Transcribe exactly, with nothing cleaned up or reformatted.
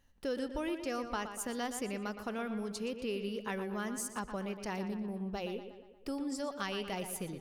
তদুপৰি তেওঁ পাঠশালা চিনেমাখনৰ মুঝে তেৰী আৰু ওৱান্স আপন এ টাইম ইন মুম্বাইৰ তুম জো আয়ে গাইছিল।